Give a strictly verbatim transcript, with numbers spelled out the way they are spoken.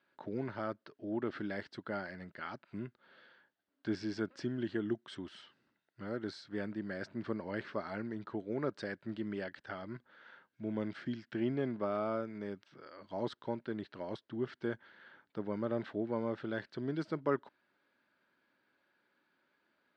Balkon hat oder vielleicht sogar einen Garten, das ist ein ziemlicher Luxus. Ja, das werden die meisten von euch vor allem in Corona-Zeiten gemerkt haben, wo man viel drinnen war, nicht raus konnte, nicht raus durfte. Da war man dann froh, wenn man vielleicht zumindest einen Balkon